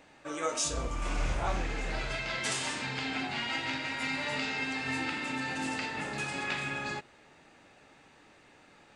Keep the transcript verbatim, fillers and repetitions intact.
New York show.